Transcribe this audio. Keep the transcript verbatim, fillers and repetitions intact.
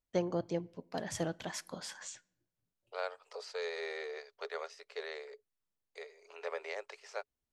tengo tiempo para hacer otras cosas. Claro, entonces podríamos decir que eres eh, independiente quizás.